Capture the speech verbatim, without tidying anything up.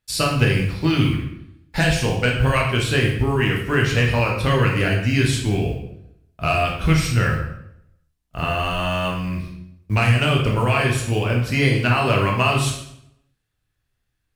Sunday include Heschel, Ben Parat Yosef, Beria, Frisch, Heichal HaTorah, the Idea School, uh, Kushner, um, Mayanot, the Moriah School, M T A, Nala, Ramaz,